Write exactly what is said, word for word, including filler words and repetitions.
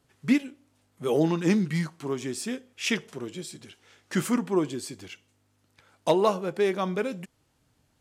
Bir ve onun en büyük projesi şirk projesidir. Küfür projesidir. Allah ve peygambere